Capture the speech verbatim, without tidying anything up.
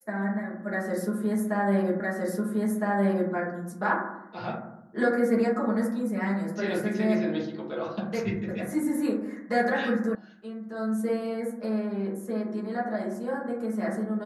estaban por hacer su fiesta de, por hacer su fiesta de Bar Mitzvah, Ajá. lo que sería como unos quince años, Sí, pero los esto es quince años en de, México, pero de, sí. de- sí, sí, sí, de otra cultura. Entonces, eh, se tiene la tradición de que se hacen unos